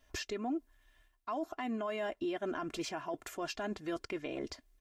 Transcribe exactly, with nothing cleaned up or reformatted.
Abstimmung. Auch ein neuer ehrenamtlicher Hauptvorstand wird gewählt.